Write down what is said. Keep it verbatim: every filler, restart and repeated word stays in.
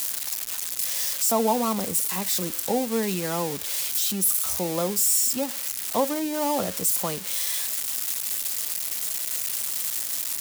So Whoa Mama is actually over a year old. She's close, yeah, over a year old at this point.